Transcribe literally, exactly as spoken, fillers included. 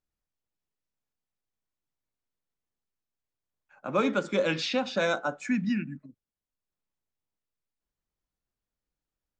Ah bah oui, parce qu'elle cherche à, à tuer Bill, du coup.